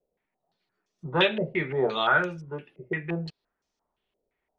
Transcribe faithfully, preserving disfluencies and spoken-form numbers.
Then he realized that he didn't